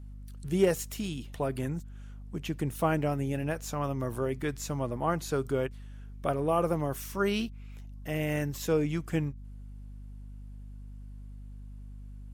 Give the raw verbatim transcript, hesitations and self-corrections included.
V S T plugins, which you can find on the internet. Some of them are very good, some of them aren't so good, but a lot of them are free, and so you can